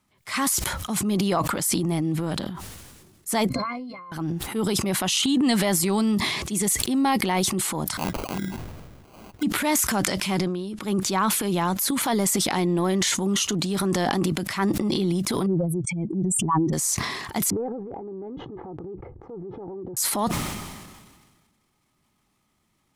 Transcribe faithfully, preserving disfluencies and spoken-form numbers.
Cusp of Mediocrity nennen würde. Seit drei Jahren höre ich mir verschiedene Versionen dieses immer gleichen Vortrags an. Die Prescott Academy bringt Jahr für Jahr zuverlässig einen neuen Schwung Studierende an die bekannten Elite-Universitäten des Landes, als wäre sie eine Menschenfabrik zur Sicherung des Fort-